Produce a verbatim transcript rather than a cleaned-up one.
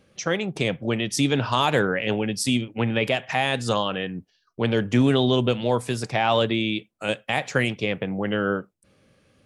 training camp when it's even hotter and when it's even when they got pads on and when they're doing a little bit more physicality uh, at training camp and when they're